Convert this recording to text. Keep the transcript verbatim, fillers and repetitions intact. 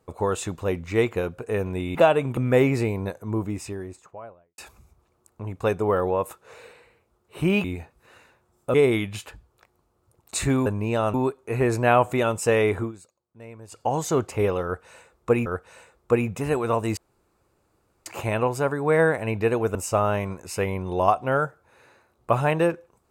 of course, who played Jacob in the got amazing movie series Twilight. He played the werewolf. He engaged to the neon, his now fiance, whose name is also Taylor, but he but he did it with all these candles everywhere, and he did it with a sign saying Lautner behind it.